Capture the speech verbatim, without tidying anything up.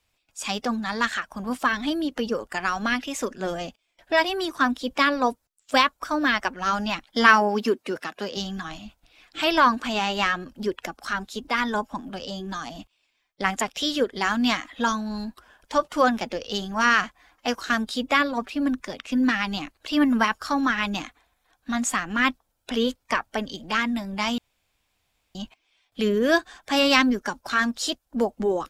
ใช้ตรงนั้นล่ะค่ะคุณผู้ฟังให้มีประโยชน์กับเรามากที่สุดเลยเวลาที่มีความคิดด้านลบแวบเข้ามากับเราเนี่ยเราหยุดอยู่กับตัวเองหน่อยให้ลองพยายามหยุดกับความคิดด้านลบของตัวเองหน่อยหลังจากที่หยุดแล้วเนี่ยลองทบทวนกับตัวเองว่าไอ้ความคิดด้านลบที่มันเกิดขึ้นมาเนี่ยที่มันแวบเข้ามาเนี่ยมันสามารถพลิกกลับเป็นอีกด้านหนึ่งได้หรือพยายามอยู่กับความคิดบวก